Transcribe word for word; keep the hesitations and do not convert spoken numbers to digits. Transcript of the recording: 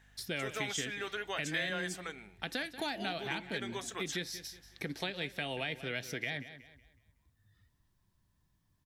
And then I don't quite know what happened. It just completely fell away for the rest of the game.